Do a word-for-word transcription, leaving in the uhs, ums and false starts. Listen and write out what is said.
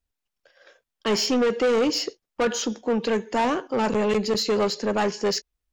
Així mateix, pot subcontractar la realització dels treballs d'escrit